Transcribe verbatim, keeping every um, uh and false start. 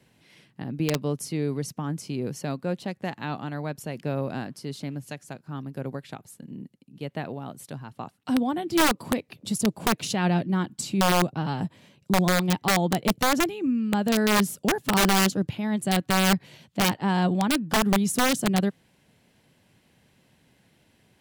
uh, be able to respond to you. So go check that out on our website. Go uh, to shameless sex dot com and go to workshops and get that while it's still half off. I want to do a quick, just a quick shout out, not too uh, long at all, but if there's any mothers or fathers or parents out there that uh, want a good resource, another